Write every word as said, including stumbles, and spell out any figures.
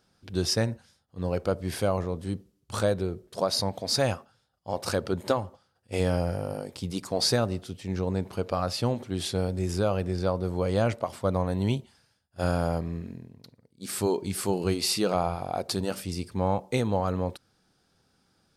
de scène, on n'aurait pas pu faire aujourd'hui près de trois cents concerts en très peu de temps. Et euh, qui dit concert dit toute une journée de préparation, plus euh, des heures et des heures de voyage, parfois dans la nuit. Euh, il faut il faut réussir à, à tenir physiquement et moralement.